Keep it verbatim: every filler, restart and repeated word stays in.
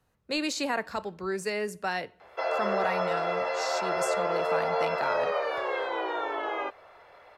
Maybe she had a couple bruises, but from what I know, she was totally fine, thank God.